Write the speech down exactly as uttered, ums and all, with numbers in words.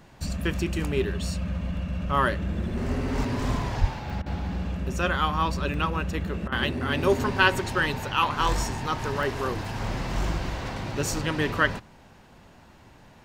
fifty-two meters. Alright. Is that an outhouse? I do not want to take a... I, I know from past experience, the outhouse is not the right road. This is going to be the correct...